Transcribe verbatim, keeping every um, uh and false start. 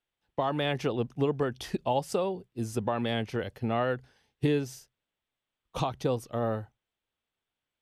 bar manager at Little Bird also is the bar manager at Canard. His cocktails are